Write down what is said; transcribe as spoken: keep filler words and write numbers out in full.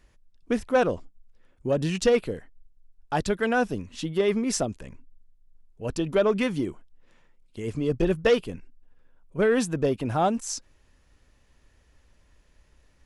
With Gretel. What did you take her? I took her nothing. She gave me something. What did Gretel give you? Gave me a bit of bacon. Where is the bacon, Hans?